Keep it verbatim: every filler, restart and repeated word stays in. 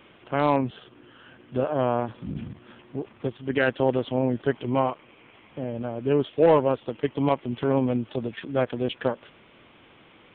pounds. The uh, that's what the guy told us when we picked him up. And uh, there was four of us that picked him up and threw him into the tr back of this truck.